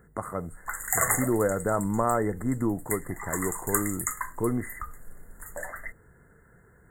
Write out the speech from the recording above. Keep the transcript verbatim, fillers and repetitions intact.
פחד, אפילו האדם, מה יגידו כל תקאיו, כל, כל מי